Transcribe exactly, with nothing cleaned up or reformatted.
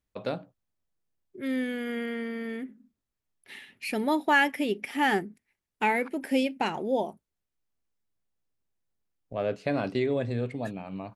好的，嗯，什么花可以看而不可以把握？我的天呐，第一个问题就这么难吗？